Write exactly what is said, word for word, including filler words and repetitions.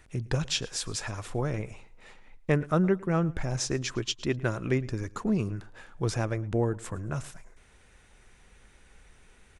A duchess was halfway. An underground passage which did not lead to the queen was having bored for nothing.